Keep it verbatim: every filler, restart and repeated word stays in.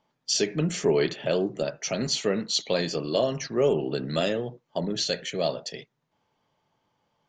Sigmund Freud held that transference plays a large role in male homosexuality.